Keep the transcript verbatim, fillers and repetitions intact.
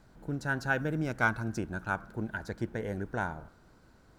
คุณชาญชัยไม่ได้มีอาการทางจิตนะครับคุณอาจจะคิดไปเองหรือเปล่า